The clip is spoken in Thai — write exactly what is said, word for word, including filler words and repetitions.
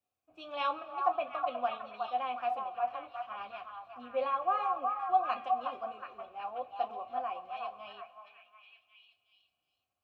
จริง ๆ แล้วมันไม่จำเป็นต้องเป็นวันนี้ก็ได้นะคะ สมมุติว่าถ้าลูกค้าเนี่ยมีเวลาว่างช่วงหลังจากนี้หรือวันอื่น ๆ แล้วสะดวกเมื่อไร อย่างเงี้ย ยังไง